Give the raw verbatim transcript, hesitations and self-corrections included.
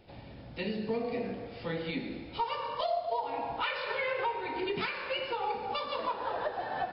that is broken for you.